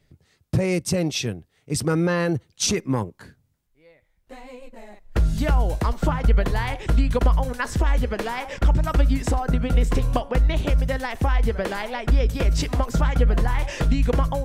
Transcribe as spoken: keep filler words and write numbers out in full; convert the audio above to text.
Pay attention. It's my man Chipmunk. Yeah. Baby. Yo, I'm fire but lie. League on my own, that's fire but lie. Couple other youths are doing this thing, but when they hear me, they're like fire but lie. Like, yeah, yeah, Chipmunk's fire but lie. League on my own.